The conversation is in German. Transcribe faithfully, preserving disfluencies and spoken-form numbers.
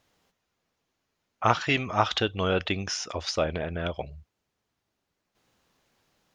Achim achtet neuerdings auf seine Ernährung.